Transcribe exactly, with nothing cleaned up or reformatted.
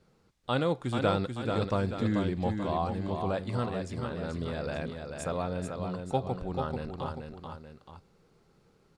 Aina kun kysytään, kysytään jotain tyylimokaa, niin mulla tulee ihan ensimmäinen mieleen sellainen, sellainen koko punainen atti.